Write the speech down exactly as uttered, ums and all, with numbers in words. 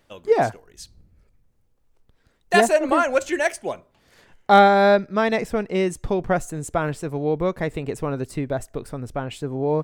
tell great yeah. stories. That's yeah, the end okay. of mine. What's your next one? Um, my next one is Paul Preston's Spanish Civil War book. I think it's one of the two best books on the Spanish Civil War.